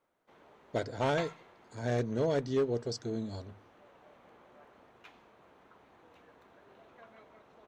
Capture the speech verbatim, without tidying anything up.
But I, I had no idea what was going on.